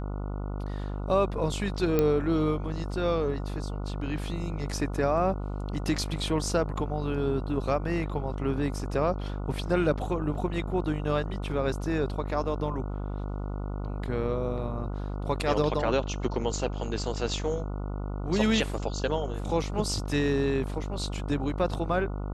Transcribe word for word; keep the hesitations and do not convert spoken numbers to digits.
Hop, ensuite euh, le moniteur il te fait son petit briefing, et cetera. Il t'explique sur le sable comment de, de ramer, comment te lever, et cetera. Au final, la pro le premier cours de une heure et demie, tu vas rester euh, trois quarts d'heure dans l'eau. Donc euh, trois quarts d'heure dans trois quarts d'heure, tu peux commencer à prendre des sensations. Oui, oui. Pas forcément. Mais... Franchement, si t'es, franchement, si tu te débrouilles pas trop mal.